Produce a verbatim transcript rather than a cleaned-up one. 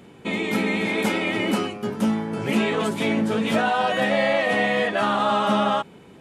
Rio tinto di arena.